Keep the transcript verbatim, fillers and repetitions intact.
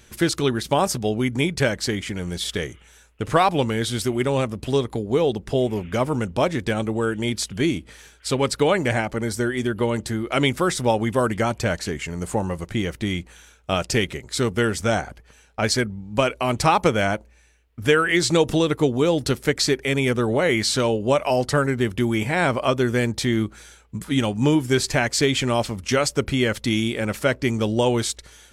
fiscally responsible, we'd need taxation in this state. The problem is, is that we don't have the political will to pull the government budget down to where it needs to be. So what's going to happen is they're either going to, I mean, first of all, we've already got taxation in the form of a P F D uh, taking. So there's that. I said, but on top of that, there is no political will to fix it any other way. So what alternative do we have other than to, you know, move this taxation off of just the P F D and affecting the lowest